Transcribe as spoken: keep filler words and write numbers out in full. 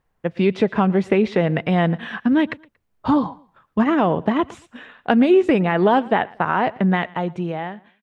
a future conversation. And I'm like, oh, wow, that's amazing. I love that thought and that idea.